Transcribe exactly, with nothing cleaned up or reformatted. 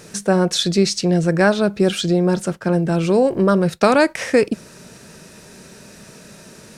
dwudziesta trzydzieści na zegarze, pierwszy dzień marca w kalendarzu. Mamy wtorek i